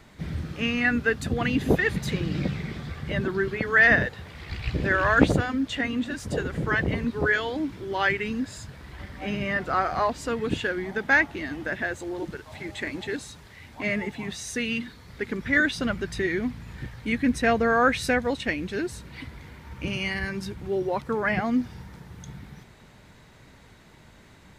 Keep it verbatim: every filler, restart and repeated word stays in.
and the twenty fifteen in the ruby red. There are some changes to the front end grille lightings, and I also will show you the back end that has a little bit, a few changes. And if you see the comparison of the two, you can tell there are several changes, and we'll walk around.